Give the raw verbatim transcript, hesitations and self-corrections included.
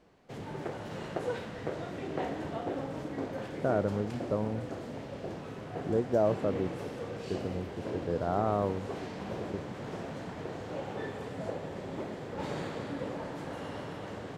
Cara, mas então... Legal saber que você também foi federal.